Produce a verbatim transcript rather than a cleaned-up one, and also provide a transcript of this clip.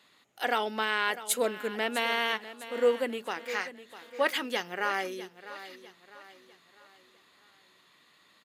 เรามาชวนคุณแม่ๆรู้กันดีกว่าค่ะว่าทำอย่างไร